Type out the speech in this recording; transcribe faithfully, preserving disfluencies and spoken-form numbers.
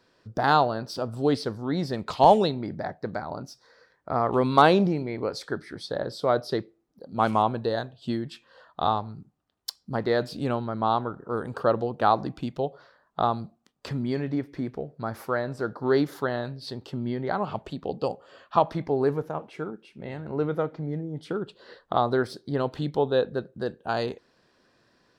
balance, a voice of reason calling me back to balance, uh, reminding me what Scripture says. So I'd say my mom and dad, huge. Um, my dad's, you know, my mom are, are incredible, godly people. Um, community of people, my friends, they're great friends and community. I don't know how people don't, how people live without church, man, and live without community and church. Uh, there's, you know, people that, that, that I